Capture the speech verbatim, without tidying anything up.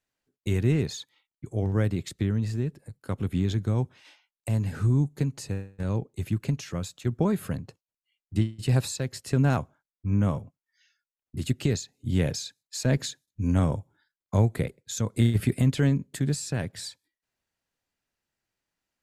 It is. You already experienced it a couple of years ago. And who can tell if you can trust your boyfriend? Did you have sex till now? No. Did you kiss? Yes. Sex? No. Okay. So if you enter into the sex,